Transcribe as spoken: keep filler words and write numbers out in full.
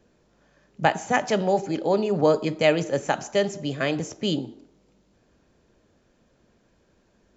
But such a move will only work if there is a substance behind the spin.